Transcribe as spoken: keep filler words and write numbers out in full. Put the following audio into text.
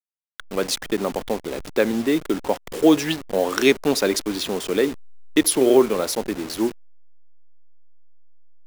On va discuter de l'importance de la vitamine D que le corps produit en réponse à l'exposition au soleil et de son rôle dans la santé des os.